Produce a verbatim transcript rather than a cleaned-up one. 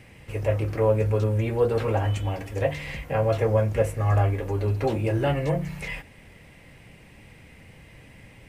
thirty pro ಆಗಿರ್ಬೋದು, ವಿವೋದವರು launch ಮಾಡ್ತಿದ್ದಾರೆ, ಮತ್ತು ಒನ್ ಪ್ಲಸ್ ನಾಡ್ ಆಗಿರ್ಬೋದು, ತು ಎಲ್ಲನೂ